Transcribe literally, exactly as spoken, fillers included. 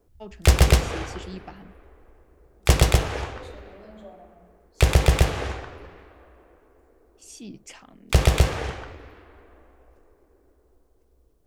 造成的其实一般。细长的。